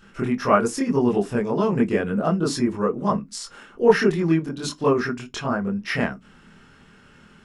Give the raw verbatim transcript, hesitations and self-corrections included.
Should he try to see the little thing alone again and undeceive her at once, or should he leave the disclosure to time and chance?